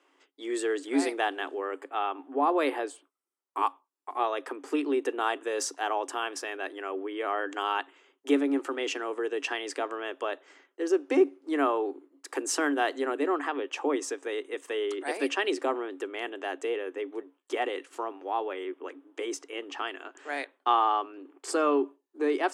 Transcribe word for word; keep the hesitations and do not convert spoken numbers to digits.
users using right. that network. Um, Huawei has uh, uh, like completely denied this at all times, saying that, you know, we are not giving information over to the Chinese government. But there's a big, you know, concern that, you know, they don't have a choice. If they if they right. if the Chinese government demanded that data, they would get it from Huawei, like based in China. Right. Um. So the F